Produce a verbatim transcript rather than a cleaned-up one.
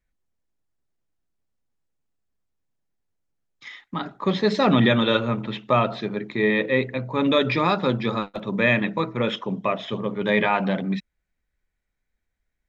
Ma Cossessà non gli hanno dato tanto spazio perché è- è- quando ha giocato ha giocato bene, poi però è scomparso proprio dai radar. Mi